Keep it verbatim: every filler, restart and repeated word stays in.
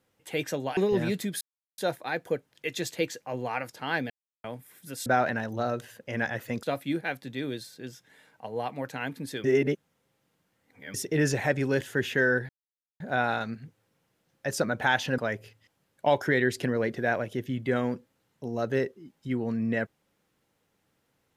It takes a lot. A little yeah. YouTube stuff I put, it just takes a lot of time. You know, this about and I love, and I think stuff you have to do is is a lot more time consuming. It, it, yeah. it is a heavy lift for sure. Um, it's something I'm passionate about. Like all creators can relate to that. Like if you don't love it, you will never